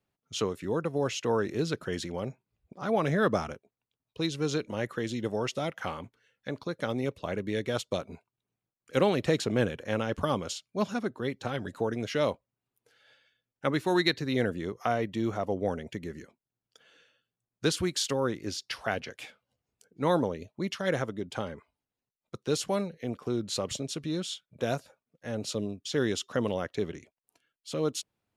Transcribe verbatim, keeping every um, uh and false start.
So if your divorce story is a crazy one, I want to hear about it. Please visit my crazy divorce dot com and click on the Apply to be a Guest button. It only takes a minute, and I promise we'll have a great time recording the show. Now, before we get to the interview, I do have a warning to give you. This week's story is tragic. Normally, we try to have a good time, but this one includes substance abuse, death, and some serious criminal activity. So it's